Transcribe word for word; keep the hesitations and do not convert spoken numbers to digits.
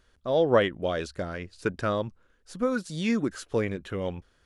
"All right, wise guy," said Tom. "Suppose you explain it to him."